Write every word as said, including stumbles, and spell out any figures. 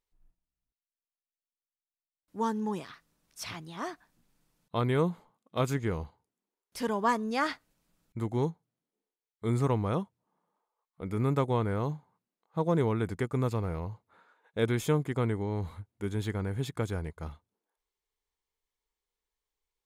원모야, 자냐? 아니요, 아직이요. 들어왔냐? 누구? 은솔 엄마요? 늦는다고 하네요. 학원이 원래 늦게 끝나잖아요. 애들 시험 기간이고 늦은 시간에 회식까지 하니까.